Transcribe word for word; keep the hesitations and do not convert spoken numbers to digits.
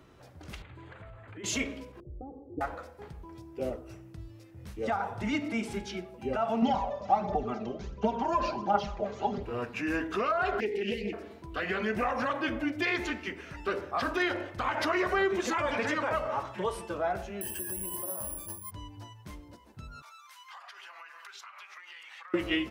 Пиши. Так. Так. Я, Я дві тисячі Я... давно вам повернув. Попрошу ваш позов. Та чекайте, Лені. Та я не брав жодних дві тисячі. Та а... що ти? Та що я маю писати? Чекайте, чекайте. Я брав... А хто стверджує, що ви їх брали? А що я маю писати, що я їх брав?